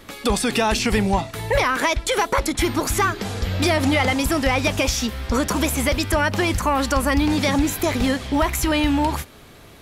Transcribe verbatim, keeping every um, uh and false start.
Dans ce cas, achevez-moi. Mais arrête, tu vas pas te tuer pour ça. Bienvenue à la maison de Ayakashi. Retrouvez ses habitants un peu étranges dans un univers mystérieux où action et humour